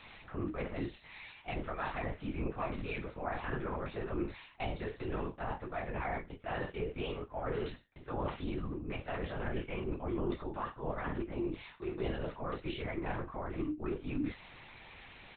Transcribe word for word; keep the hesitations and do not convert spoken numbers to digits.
witness. And from a housekeeping point of view, before I hand over to them, and just to note that the webinar itself is being recorded, so if you miss out on anything or you want to go back over anything, we will of course be sharing that recording with you.